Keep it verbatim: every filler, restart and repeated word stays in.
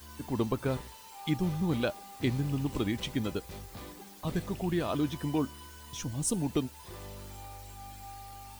കുടുംബക്കാർ ഇതൊന്നുമല്ല എന്നിൽ നിന്നും പ്രതീക്ഷിക്കുന്നത്. അതൊക്കെ കൂടി ആലോചിക്കുമ്പോൾ ശ്വാസം മുട്ടുന്നു.